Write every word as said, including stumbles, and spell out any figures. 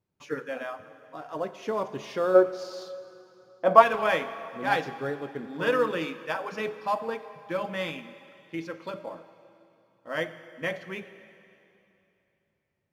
shirt that out. I like to show off the shirts. And by the way, I mean, guys, that's a great looking print. Literally, that was a public domain piece of clip art. All right, next week,